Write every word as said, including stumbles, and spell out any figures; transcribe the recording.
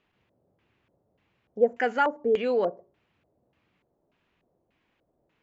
Я сказал, вперед!